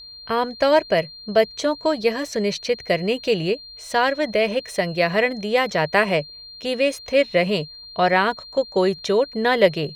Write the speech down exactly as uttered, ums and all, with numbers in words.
आमतौर पर, बच्चों को यह सुनिश्चित करने के लिए सार्वदैहिक संज्ञाहरण दिया जाता है कि वे स्थिर रहें और आँख को कोई चोट न लगे।